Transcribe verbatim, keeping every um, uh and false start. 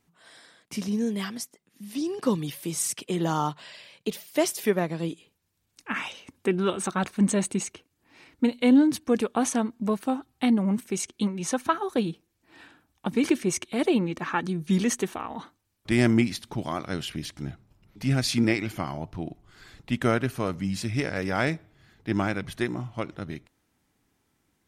De lignede nærmest vingummifisk eller et festfyrværkeri. Ej, det lyder altså ret fantastisk. Men Ellen spurgte jo også om, hvorfor er nogle fisk egentlig så farverige? Og hvilke fisk er det egentlig, der har de vildeste farver? Det er mest koralrevsfiskene. De har signalfarver på. De gør det for at vise, her er jeg, det er mig, der bestemmer, hold dig væk.